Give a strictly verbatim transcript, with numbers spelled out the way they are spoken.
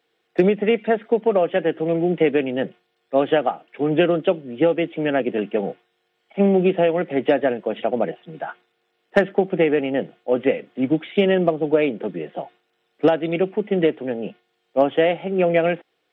드미트리 페스코프 러시아 대통령궁 대변인은 러시아가 존재론적 위협에 직면하게 될 경우 핵무기 사용을 배제하지 않을 것이라고 말했습니다. 페스코프 대변인은 어제 미국 씨엔엔 방송과의 인터뷰에서 블라디미르 푸틴 대통령이 러시아의 핵 역량을